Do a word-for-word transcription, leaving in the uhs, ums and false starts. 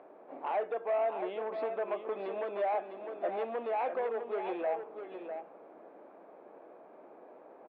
ಆಯ್ತಪ್ಪ, ನೀವು ಹುಟ್ಟಿಸಿದ ಮಕ್ಕಳು ನಿಮ್ಮನ್ನ ನಿಮ್ಮನ್ನ ಯಾಕೆ ಅವ್ರು ಒಪ್ಕೊಳ್ಳಿಲ್ಲ?